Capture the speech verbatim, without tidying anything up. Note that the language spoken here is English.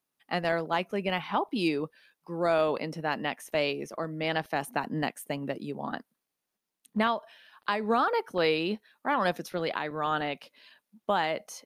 and they're likely going to help you grow into that next phase or manifest that next thing that you want. Now, ironically, or I don't know if it's really ironic, but